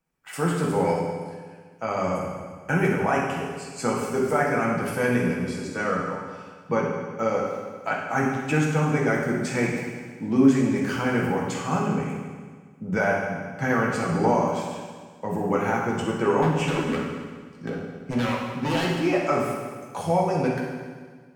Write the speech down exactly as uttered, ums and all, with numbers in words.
First of all, uh, I don't even like kids, so the fact that I'm defending them is hysterical. But uh, I, I just don't think I could take losing the kind of autonomy that parents have lost over what happens with their own children. Yeah. You know, the idea of calling the